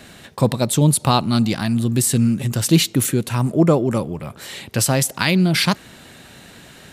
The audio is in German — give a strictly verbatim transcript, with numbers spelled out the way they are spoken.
Kooperationspartnern, die einen so ein bisschen hinters Licht geführt haben oder, oder, oder. Das heißt, eine Schatten